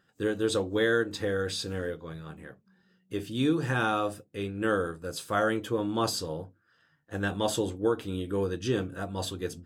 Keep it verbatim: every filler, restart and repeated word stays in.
There, there's a wear and tear scenario going on here. If you have a nerve that's firing to a muscle and that muscle's working, you go to the gym, that muscle gets